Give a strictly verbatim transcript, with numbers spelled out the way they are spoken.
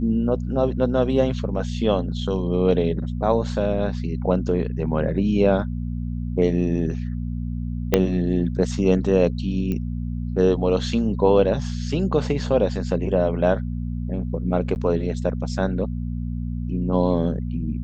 no, no, no- no había información sobre las pausas y cuánto demoraría. El, el presidente de aquí se demoró cinco horas, cinco o seis horas en salir a hablar, a informar qué podría estar pasando y no, y